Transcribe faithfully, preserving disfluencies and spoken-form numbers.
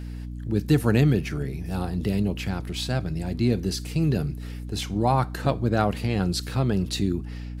with different imagery uh, in Daniel chapter seven. The idea of this kingdom, this rock cut without hands coming to